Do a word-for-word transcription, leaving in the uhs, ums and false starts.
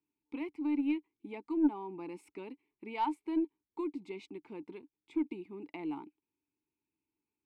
پرٛٮ۪تھ ؤرۍ یکم نومبرس کٔر ریاستن کُٹ جشنہٕ خٲطرٕ چھُٹی ہُنٛد اعلان۔